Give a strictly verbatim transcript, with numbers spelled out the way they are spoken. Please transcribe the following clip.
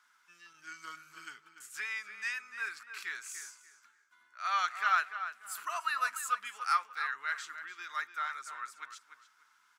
Zaininnicus. Oh god, it's probably like some people out there who actually really like dinosaurs, which